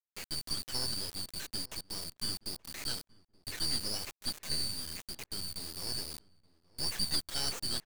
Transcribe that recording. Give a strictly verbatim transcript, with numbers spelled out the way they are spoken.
Once you get past the